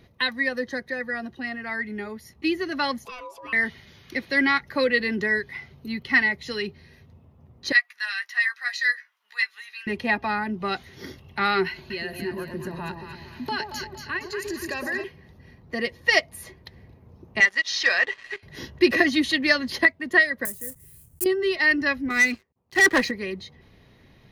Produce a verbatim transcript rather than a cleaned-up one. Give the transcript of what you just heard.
every other truck driver on the planet already knows. These are the valves where if they're not coated in dirt, you can actually check the tire pressure with leaving the cap on, but uh, yeah, that's not working so hot. But I just discovered that it fits as it should, because you should be able to check the tire pressure in the end of my tire pressure gauge.